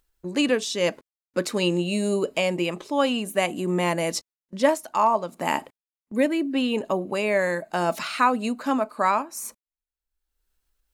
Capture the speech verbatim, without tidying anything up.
leadership, between you and the employees that you manage, just all of that. Really being aware of how you come across